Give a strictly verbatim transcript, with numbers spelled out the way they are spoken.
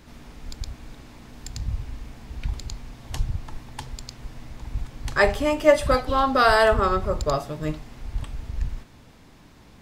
I can't catch Pokemon, but I don't have my Pokeballs with me.